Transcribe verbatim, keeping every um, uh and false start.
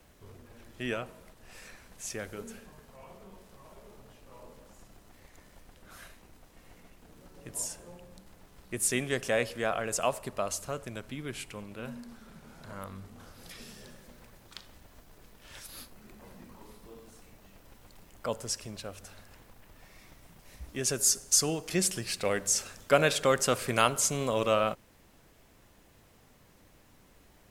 Ja, sehr gut. Jetzt, jetzt sehen wir gleich, wer alles aufgepasst hat in der Bibelstunde. Ähm, Gotteskindschaft. Ihr seid so christlich stolz, gar nicht stolz auf Finanzen oder